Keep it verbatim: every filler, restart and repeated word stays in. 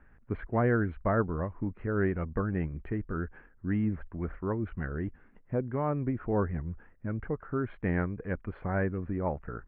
The squire's Barbara, who carried a burning taper wreathed with rosemary, had gone before him, and took her stand at the side of the altar.